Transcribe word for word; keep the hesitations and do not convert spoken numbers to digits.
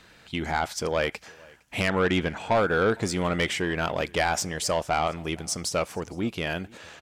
you have to like hammer it even harder because you want to make sure you're not like gassing yourself out and leaving some stuff for the weekend.